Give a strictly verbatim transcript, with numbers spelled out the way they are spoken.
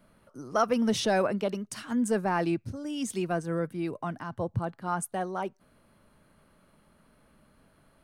loving the show and getting tons of value, please leave us a review on Apple Podcasts. They're like